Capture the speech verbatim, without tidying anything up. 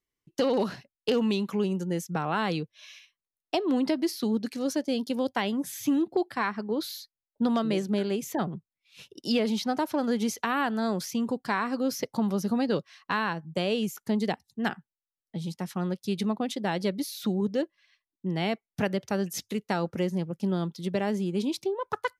tô eu me incluindo nesse balaio, é muito absurdo que você tenha que votar em cinco cargos numa mesma eleição. E a gente não tá falando de, ah, não, cinco cargos, como você comentou, ah, dez candidatos. Não. A gente tá falando aqui de uma quantidade absurda, né? Para deputado distrital, por exemplo, aqui no âmbito de Brasília, a gente tem uma pataquada